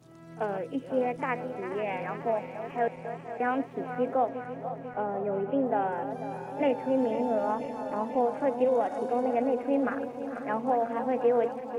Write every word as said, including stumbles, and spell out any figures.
呃一些大企业，然后还有央企机构，呃有一定的内推名额，然后会给我提供那个内推码，然后还会给我